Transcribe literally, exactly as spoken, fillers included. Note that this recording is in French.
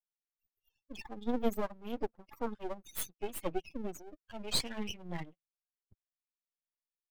Il convient désormais de comprendre et d'anticiper sa déclinaison à l'échelle régionale.